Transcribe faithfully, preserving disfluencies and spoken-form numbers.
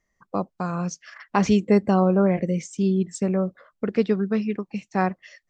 papás, has intentado lograr decírselo, porque yo me imagino que estar